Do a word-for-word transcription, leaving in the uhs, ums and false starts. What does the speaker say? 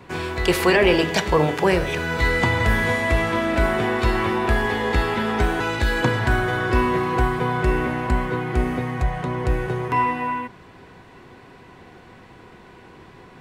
que fueron electas por un pueblo.